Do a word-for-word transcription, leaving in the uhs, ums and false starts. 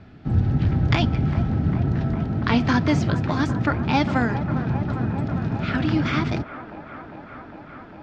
I... I thought this was lost forever. How do you have it?